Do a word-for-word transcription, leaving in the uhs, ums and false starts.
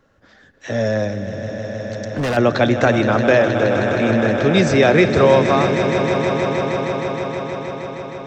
eh, nella località di Nabel in Tunisia ritrova